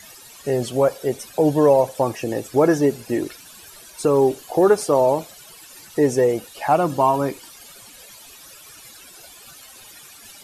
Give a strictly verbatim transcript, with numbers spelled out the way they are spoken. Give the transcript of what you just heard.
is what its overall function is. What does it do? So cortisol is a catabolic